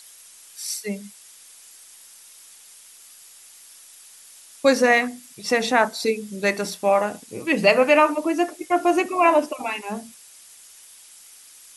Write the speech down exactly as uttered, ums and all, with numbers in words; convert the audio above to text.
sim. Pois é, isso é chato, sim, deita-se fora. Mas deve haver alguma coisa que dê para fazer com elas também, não é?